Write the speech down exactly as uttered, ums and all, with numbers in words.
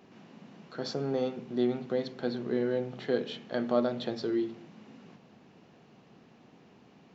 Crescent Lane Living Praise Presbyterian Church and Padang Chancery